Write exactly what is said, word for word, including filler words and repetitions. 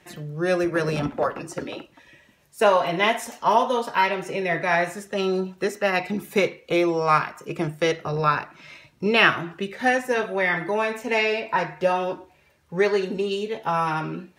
It's really, really important to me. So, and that's all those items in there, guys. This thing, this bag can fit a lot. It can fit a lot. Now, because of where I'm going today, I don't really need um,